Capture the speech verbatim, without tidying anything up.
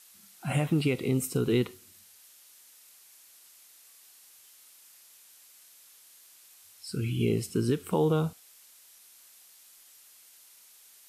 I haven't yet installed it. So here is the zip folder.